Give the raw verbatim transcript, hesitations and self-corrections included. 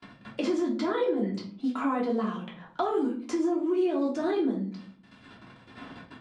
"It is a diamond!" he cried aloud. "Oh, it is a real diamond!"